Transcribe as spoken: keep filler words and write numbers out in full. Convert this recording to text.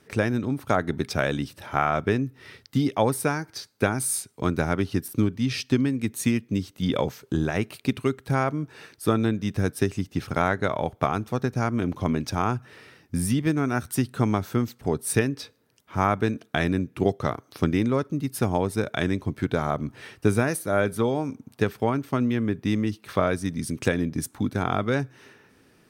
kleinen Umfrage beteiligt haben, die aussagt, dass, und da habe ich jetzt nur die Stimmen gezählt, nicht die auf Like gedrückt haben, sondern die tatsächlich die Frage auch beantwortet haben im Kommentar, siebenundachtzig Komma fünf Prozent haben einen Drucker, von den Leuten, die zu Hause einen Computer haben. Das heißt also, der Freund von mir, mit dem ich quasi diesen kleinen Disput habe,